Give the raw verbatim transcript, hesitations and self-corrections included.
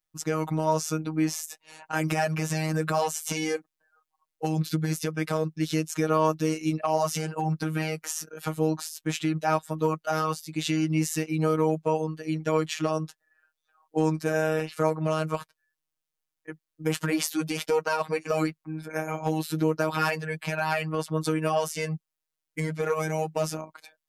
ausgeockmaßen, du bist ein gern gesehener Gast hier. Und du bist ja bekanntlich jetzt gerade in Asien unterwegs, verfolgst bestimmt auch von dort aus die Geschehnisse in Europa und in Deutschland. Und äh, ich frage mal einfach, besprichst du dich dort auch mit Leuten, äh, holst du dort auch Eindrücke rein, was man so in Asien über Europa sagt?